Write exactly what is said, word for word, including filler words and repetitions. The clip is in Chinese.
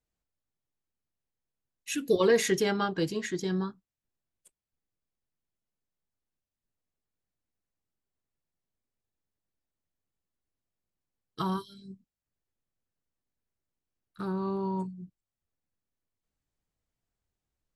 是国内时间吗？北京时间吗？啊，哦，